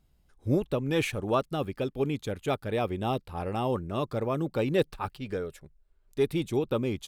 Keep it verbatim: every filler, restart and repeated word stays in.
હું તમને શરૂઆતના વિકલ્પોની ચર્ચા કર્યા વિના ધારણાઓ ન કરવાનું કહીને થાકી ગયો છું, તેથી જો તમે ઇચ્છતા